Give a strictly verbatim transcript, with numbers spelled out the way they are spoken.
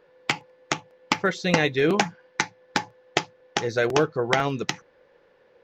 First thing I do is I work around the